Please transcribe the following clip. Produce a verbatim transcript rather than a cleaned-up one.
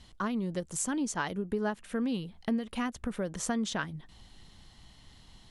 I knew that the sunny side would be left for me, and that cats prefer the sunshine.